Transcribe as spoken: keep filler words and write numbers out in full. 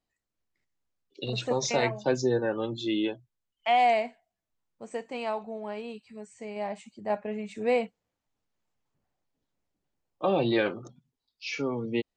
A gente Você tem, consegue al- fazer, né, num dia. é, você tem algum aí que você acha que dá pra gente ver? Olha, deixa eu ver.